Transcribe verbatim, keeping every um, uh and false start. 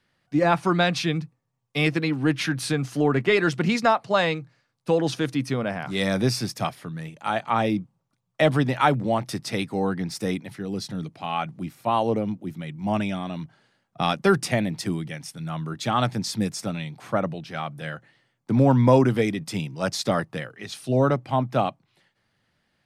the aforementioned Anthony Richardson Florida Gators, but he's not playing. Total's fifty-two and a half. Yeah, this is tough for me. I, I everything I want to take Oregon State, and if you're a listener to the pod, we followed them. We've made money on them. Uh, they're ten and two against the number. Jonathan Smith's done an incredible job there. The more motivated team, let's start there. Is Florida pumped up?